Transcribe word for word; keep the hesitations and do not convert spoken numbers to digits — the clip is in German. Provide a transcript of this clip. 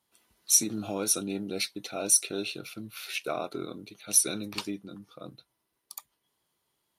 Sieben Häuser neben der Spitalskirche, fünf Stadel und die Kaserne gerieten in Brand.